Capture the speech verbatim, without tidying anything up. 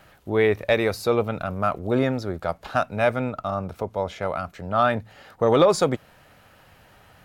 with Eddie O'Sullivan and Matt Williams. We've got Pat Nevin on the Football Show after nine, where we'll also be